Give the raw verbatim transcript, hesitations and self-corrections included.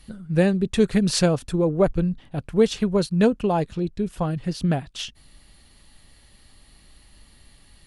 then betook himself to a weapon at which he was not likely to find his match.